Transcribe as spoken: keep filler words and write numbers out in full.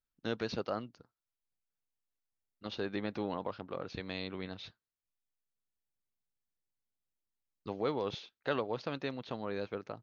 No me pesa tanto. No sé, dime tú uno, por ejemplo, a ver si me iluminas. Los huevos. Claro, los huevos también tienen mucha movilidad, es verdad.